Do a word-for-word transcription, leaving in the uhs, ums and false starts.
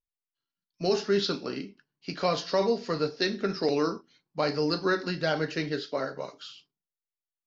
Most recently, he caused trouble for the Thin Controller by deliberately damaging his firebox.